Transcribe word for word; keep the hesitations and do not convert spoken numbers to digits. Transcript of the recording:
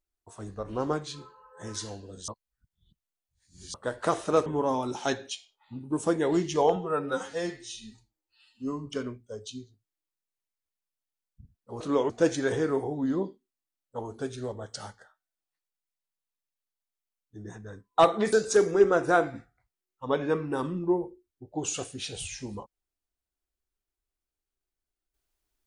وفي برنامج hizi umra zao. Kathrat umra wal hajj, mkifanya wiji umra na haji yumjanu tajiri. Watu tajiri hero huyo na tajiri wa mataka. Nimehadani. Aknisa tsemwe madhambi amali namna mro ukusafisha shuma.